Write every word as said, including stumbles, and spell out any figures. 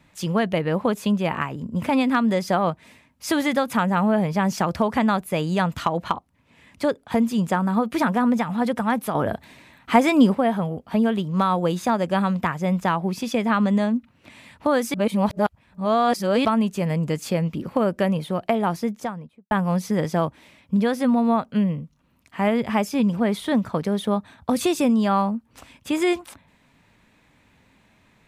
警卫伯伯或清洁阿姨，你看见他们的时候，是不是都常常会很像小偷看到贼一样逃跑，就很紧张，然后不想跟他们讲话就赶快走了？还是你会很很有礼貌微笑的跟他们打声招呼，谢谢他们呢？或者是被询问到哦，所以帮你捡了你的铅笔，或者跟你说哎，老师叫你去办公室的时候，你就是默默嗯，还还是你会顺口就说哦谢谢你哦。其实